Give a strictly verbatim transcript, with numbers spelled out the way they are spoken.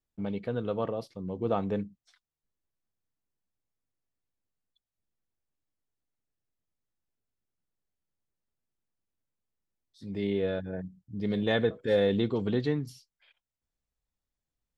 المانيكان اللي بره اصلا موجود عندنا. دي آه، دي من لعبة ليج اوف ليجندز.